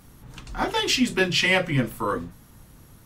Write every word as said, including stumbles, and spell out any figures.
I think she's been champion for a